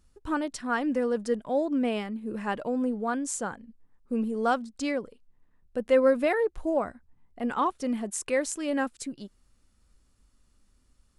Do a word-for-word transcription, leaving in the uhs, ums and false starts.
Upon a time there lived an old man who had only one son, whom he loved dearly, but they were very poor and often had scarcely enough to eat.